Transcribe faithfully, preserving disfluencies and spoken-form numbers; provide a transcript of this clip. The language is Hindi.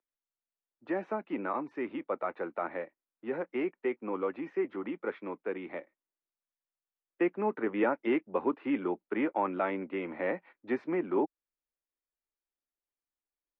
जैसा कि नाम से ही पता चलता है, यह एक टेक्नोलॉजी से जुड़ी प्रश्नोत्तरी है। टेक्नो ट्रिविया एक बहुत ही लोकप्रिय ऑनलाइन गेम है जिसमें लोग